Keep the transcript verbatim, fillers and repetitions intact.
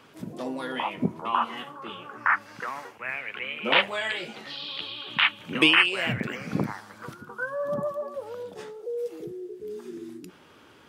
Don't worry, be happy. Don't worry, be Don't worry. Be happy.